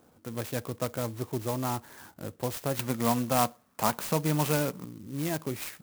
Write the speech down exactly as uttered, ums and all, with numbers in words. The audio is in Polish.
właśnie jako taka wychudzona postać wygląda tak sobie, może nie jakoś